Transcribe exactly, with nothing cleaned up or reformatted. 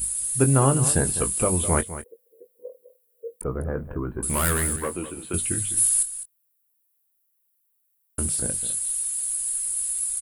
The nonsense of fellows like Featherhead to his admiring brothers and sisters. Nonsense.